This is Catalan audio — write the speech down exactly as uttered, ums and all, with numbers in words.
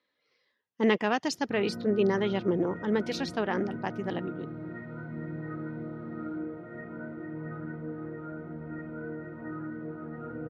En acabat està previst un dinar de germanor al mateix restaurant del pati de la biblioteca.